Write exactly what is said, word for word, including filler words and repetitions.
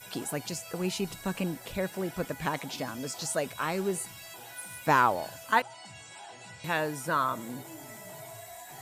cookies. Like, just the way she fucking carefully put the package down was just like, I was foul. I has, um,